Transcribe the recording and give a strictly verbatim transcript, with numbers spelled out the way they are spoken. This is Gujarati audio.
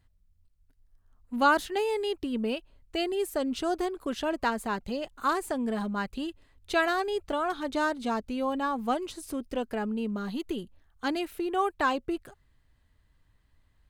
વાર્ષ્ણેયની ટીમે તેની સંશોધન કુશળતા સાથે આ સંગ્રહમાંથી ચણાની ત્રણ હજાર જાતિઓના વંશસૂત્ર ક્રમની માહિતી અને ફિનોટાઇપિક